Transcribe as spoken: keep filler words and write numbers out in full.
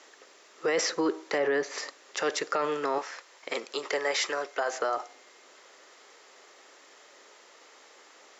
Westwood Terrace, Choa Chu Kang North, and International Plaza.